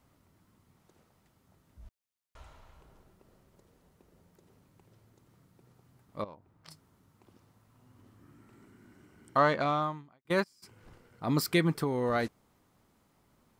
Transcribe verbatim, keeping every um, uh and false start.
Oh. Alright, um, I guess I'm gonna skip into where I